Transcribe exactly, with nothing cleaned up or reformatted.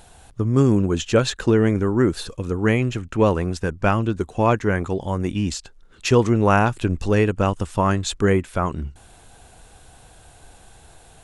The moon was just clearing the roofs of the range of dwellings that bounded the quadrangle on the east. Children laughed and played about the fine sprayed fountain.